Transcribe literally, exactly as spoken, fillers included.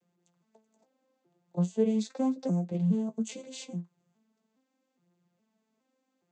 Уссурийское автомобильное училище.